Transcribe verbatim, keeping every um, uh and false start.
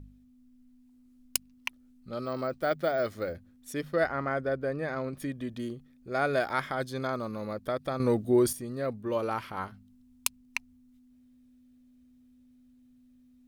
Nɔnɔmetata eve si ƒe amadede nye aŋutiɖiɖi la le axadzi na nɔnɔmetata nogo si nye blɔ la xa.